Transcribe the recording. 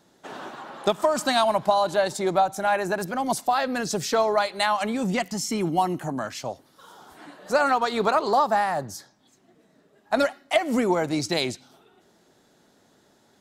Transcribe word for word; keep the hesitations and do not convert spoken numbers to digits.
The first thing I want to apologize to you about tonight is that it's been almost five minutes of show right now, and you've yet to see one commercial. Because I don't know about you, but I love ads. And they're everywhere these days.